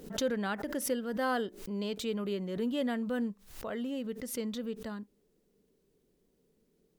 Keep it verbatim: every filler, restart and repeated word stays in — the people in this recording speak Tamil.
மற்றொரு நாட்டுக்கு செல்வதால் நேற்று என்னுடைய நெருங்கிய நண்பன் பள்ளியை விட்டு சென்று விட்டான்.